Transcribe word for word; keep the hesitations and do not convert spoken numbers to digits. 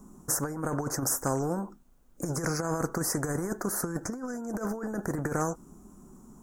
своим рабочим столом и, держа во рту сигарету, суетливо и недовольно перебирал